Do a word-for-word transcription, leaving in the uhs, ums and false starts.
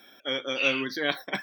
เออๆๆกูเชื่อ